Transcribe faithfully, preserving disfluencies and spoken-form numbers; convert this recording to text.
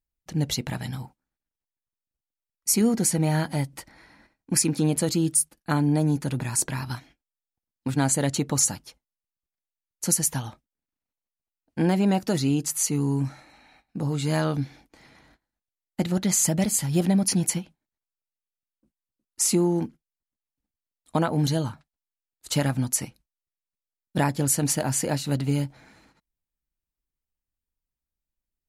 nepřipravenou. Sue, to jsem já, Ed. Musím ti něco říct a není to dobrá zpráva. Možná se radši posaď. Co se stalo? Nevím, jak to říct, Sue. Bohužel... Edwarde, seber se, je v nemocnici? Sue... Ona umřela. Včera v noci. Vrátil jsem se asi až ve dvě...